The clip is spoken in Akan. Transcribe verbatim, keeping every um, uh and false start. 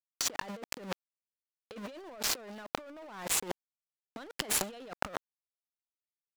hyɛ adaka mu. Ebien wɔ soro na koro no wɔ ase. Wɔn kɛseɛ yɛ koro.